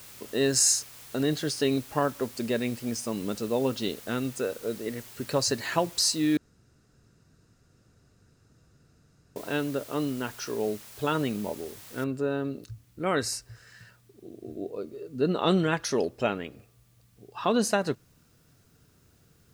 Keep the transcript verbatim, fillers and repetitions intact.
is an interesting part of the getting things done methodology, and uh, it, because it helps you and the unnatural planning model. And um, Lars, the unnatural planning, how does that occur?